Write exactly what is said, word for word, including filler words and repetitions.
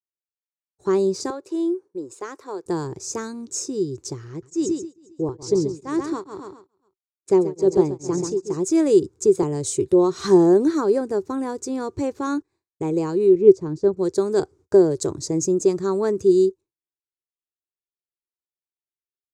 欢迎收听米萨头的香气杂记，我是米萨头。在我这本香气杂记里，记载了许多很好用的芳疗精油配方，来疗愈日常生活中的各种身心健康问题。